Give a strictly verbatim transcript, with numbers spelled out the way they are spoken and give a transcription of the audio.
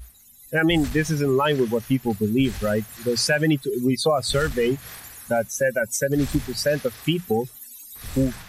I mean, this is in line with what people believe, right? The seventy-two, we saw a survey that said that seventy-two percent of people who